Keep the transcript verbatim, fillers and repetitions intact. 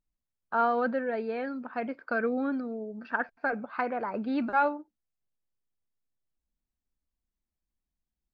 اه، وادي الريان، بحيرة قارون، ومش عارفة البحيرة العجيبة و...